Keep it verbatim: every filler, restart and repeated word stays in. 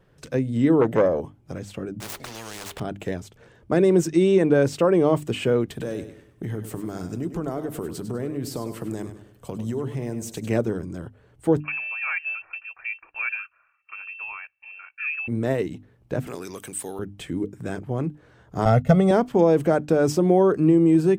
A year ago that I started this glorious podcast. My name is E, and uh, starting off the show today, we heard from uh, the New Pornographers, a brand new song from them called Your Hands Together, in their fourth May. Definitely looking forward to that one. Uh, coming up, well, I've got uh, some more new music.